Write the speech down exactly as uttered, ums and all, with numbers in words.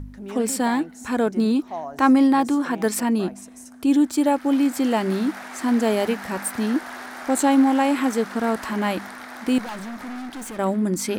फल्सआ भारतनि तामिलनाडु हादोरसानि तिरुचिरापल्ली जिल्लानि सानजायारि घाट्सनि पचाइमलाई हाजोफोराव थानाय दैबाज्रुमफोरनि गेजेराव मोनसे।